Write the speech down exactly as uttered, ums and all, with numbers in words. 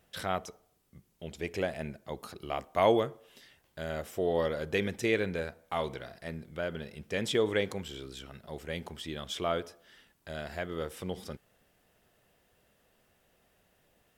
gaat ontwikkelen en ook laat bouwen uh, voor dementerende ouderen. En we hebben een intentieovereenkomst, dus dat is een overeenkomst die je dan sluit, uh, hebben we vanochtend